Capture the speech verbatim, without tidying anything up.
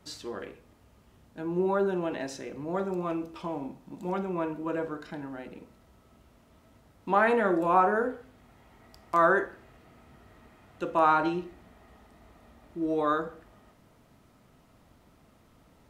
story. And more than one essay, more than one poem, more than one whatever kind of writing. Mine are water, art, the body, war,